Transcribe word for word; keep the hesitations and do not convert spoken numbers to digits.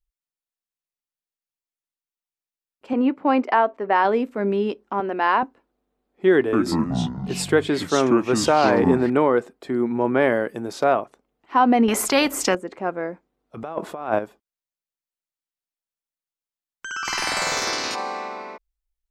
Can you point out the valley for me on the map? Here it is. It stretches from Versailles in the north to Montmere in the south. How many states does it cover? About five.